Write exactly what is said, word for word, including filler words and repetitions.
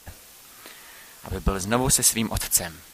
aby byl znovu se svým otcem.